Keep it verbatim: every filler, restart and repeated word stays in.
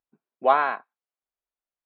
ว่า